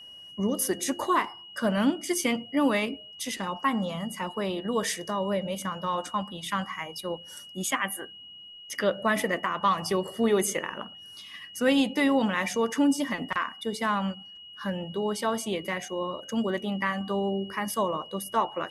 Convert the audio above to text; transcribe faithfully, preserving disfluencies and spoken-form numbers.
如此之快，可能之前认为至少要半年才会落实到位，没想到川普一上台就一下子这个关税的大棒就忽悠起来了。所以对于我们来说冲击很大，就像很多消息也在说中国的订单都 cancel 了，都 stop 了，